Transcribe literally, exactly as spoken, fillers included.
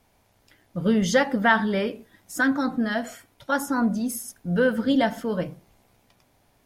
Rue Jacques Varlet, cinquante-neuf, trois cent dix Beuvry-la-Forêt